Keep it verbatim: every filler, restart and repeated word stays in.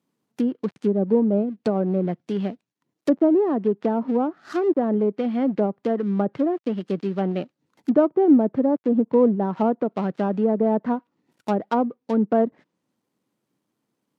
उसकी रगों में दौड़ने लगती है। तो चलिए आगे क्या हुआ हम जान लेते हैं डॉक्टर मथुरा सिंह के जीवन में। डॉक्टर मथुरा सिंह को लाहौर तो पहुंचा दिया गया था और अब उन पर